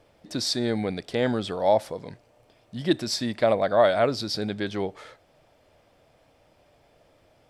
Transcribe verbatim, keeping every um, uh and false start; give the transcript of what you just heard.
to see them when the cameras are off of them. You get to see kind of like, all right, how does this individual